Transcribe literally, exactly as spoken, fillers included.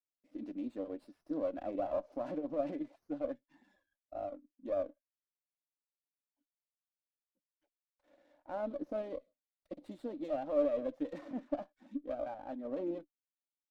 Indonesia, which is still an eight-hour flight away. So, um, yeah. Um, so it's usually, yeah, holiday, that's it. Yeah, our annual leave.